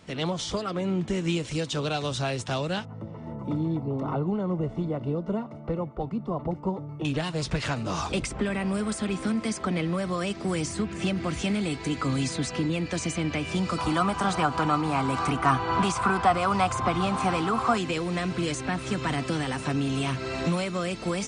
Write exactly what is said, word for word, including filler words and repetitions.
Tenemos solamente dieciocho grados a esta hora y alguna nubecilla que otra, pero poquito a poco irá despejando. Explora nuevos horizontes con el nuevo E Q E Sub cien por ciento eléctrico y sus quinientos sesenta y cinco kilómetros de autonomía eléctrica. Disfruta de una experiencia de lujo y de un amplio espacio para toda la familia. Nuevo E Q E